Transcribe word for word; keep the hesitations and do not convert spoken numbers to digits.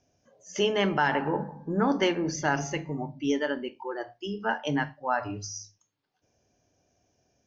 Sin embargo, no debe usarse como piedra decorativa en acuarios.